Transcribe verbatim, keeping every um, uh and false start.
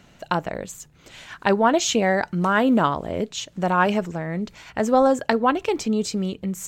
others. I want to share my knowledge that I have learned, as well as I want to continue to meet and